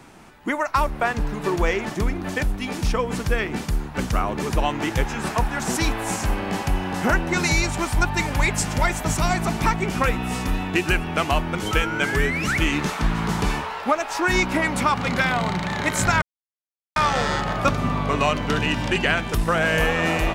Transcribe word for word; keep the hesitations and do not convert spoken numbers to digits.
We were out Vancouver way doing fifteen shows a day. The crowd was on the edges of their seats. Hercules was lifting weights twice the size of packing crates. He'd lift them up and spin them with his feet. When a tree came toppling down, it snapped down. The people underneath began to pray.